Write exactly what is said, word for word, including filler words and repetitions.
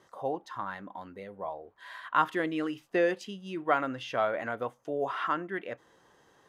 called time on their role. After a nearly thirty-year run on the show and over four hundred episodes,